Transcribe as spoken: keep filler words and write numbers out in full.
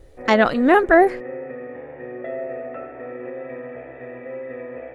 I don't remember.